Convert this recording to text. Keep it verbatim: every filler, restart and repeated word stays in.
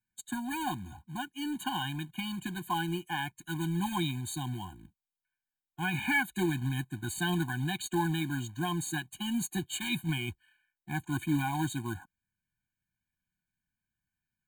to rob, but in time it came to define the act of annoying someone. I have to admit that the sound of our next-door neighbor's drum set tends to chafe me after a few hours of rehearsal.